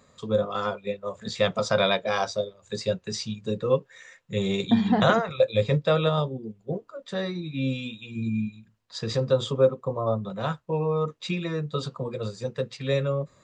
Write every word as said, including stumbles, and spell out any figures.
súper amables, nos ofrecían pasar a la casa, nos ofrecían tecito y todo. Eh, y nada, la, la gente habla bubungún, ¿cachai? Y, y se sienten súper como abandonadas por Chile, entonces como que no se sienten chilenos.